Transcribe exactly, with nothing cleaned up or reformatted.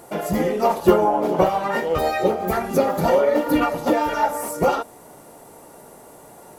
Als wir noch jung waren und man sagt heute noch, ja, das war